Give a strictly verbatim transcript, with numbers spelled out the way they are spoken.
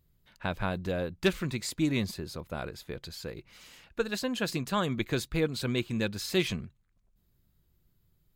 have had uh, different experiences of that, it's fair to say. But it's an interesting time because parents are making their decision